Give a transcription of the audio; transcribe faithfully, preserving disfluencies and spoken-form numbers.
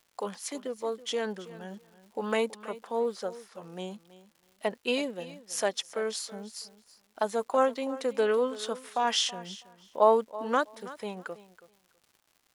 considerable gentlemen who made proposals for me, and even such persons as according to the rules of fashion ought not to think of.